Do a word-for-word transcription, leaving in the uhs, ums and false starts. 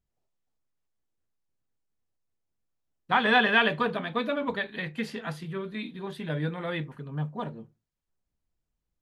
Dale, dale, dale, cuéntame, cuéntame, porque es que si- así yo di- digo si la vi o no la vi, porque no me acuerdo.